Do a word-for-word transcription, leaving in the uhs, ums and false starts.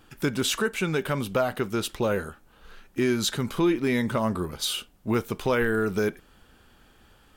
The description that comes back of this player is completely incongruous with the player that